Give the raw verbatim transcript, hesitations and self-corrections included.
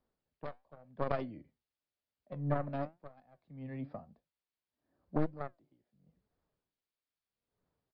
dot com dot a u and nominate via our community fund. We'd love to hear from you.